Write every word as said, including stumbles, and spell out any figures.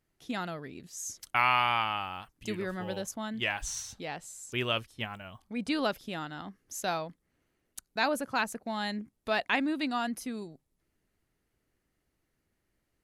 Keanu Reeves. Ah, beautiful. Do we remember this one? Yes. Yes. We love Keanu. We do love Keanu. So that was a classic one. But I'm moving on to